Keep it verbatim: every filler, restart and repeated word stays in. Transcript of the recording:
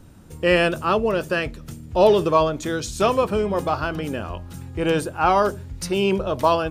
And I want to thank all of the volunteers, some of whom are behind me now. It is our team of volunteers